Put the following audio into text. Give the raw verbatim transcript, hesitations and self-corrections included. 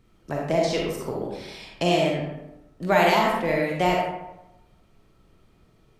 Like, that shit was cool. And right after that,